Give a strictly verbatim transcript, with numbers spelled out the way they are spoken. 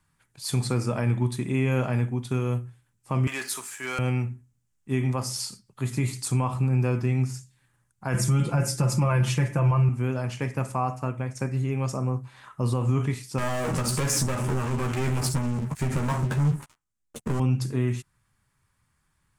beziehungsweise eine gute Ehe, eine gute Familie zu führen, irgendwas richtig zu machen in der Dings, als wird, als dass man ein schlechter Mann wird, ein schlechter Vater, gleichzeitig irgendwas anderes. Also da wirklich da das Beste dafür darüber geben, was man auf jeden Fall machen kann. Und ich